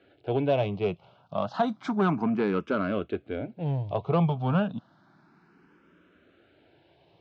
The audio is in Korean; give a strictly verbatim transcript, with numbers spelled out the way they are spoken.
더군다나 이제 어, 사익추구형 범죄였잖아요. 어쨌든 음. 어, 그런 부분을